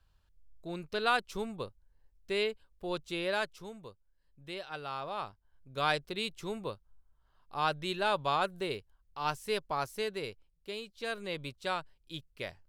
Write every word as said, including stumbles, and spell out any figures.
कुंतला छुंभ ते पोचेरा छुंभ दे अलावा, गायत्री छुंभ आदिलाबाद दे आस्सै-पास्सै दे केईं झरनें बिच्चा इक ऐ।